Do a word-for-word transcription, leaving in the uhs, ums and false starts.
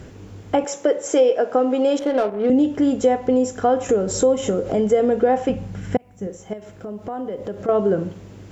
Experts say a combination of uniquely Japanese cultural, social and demographic factors have compounded the problem.